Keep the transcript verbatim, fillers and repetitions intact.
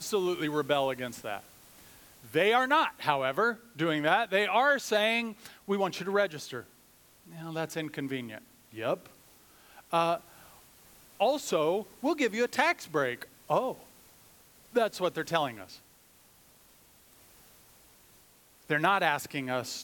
absolutely rebel against that. They are not, however, doing that. They are saying, we want you to register. Well, that's inconvenient. Yep. Uh, also, we'll give you a tax break. Oh, that's what they're telling us. They're not asking us